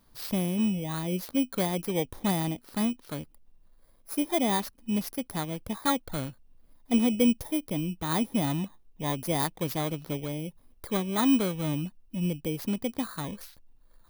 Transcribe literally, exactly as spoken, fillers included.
Fame wisely grabbed a plan at Frankfurt. She had asked Mister Keller to help her, and had been taken by him, while Jack was out of the way, to a lumber room in the basement of the house,